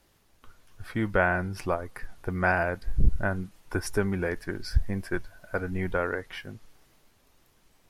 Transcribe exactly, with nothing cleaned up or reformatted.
A few bands like The Mad and The Stimulators hinted at a new direction.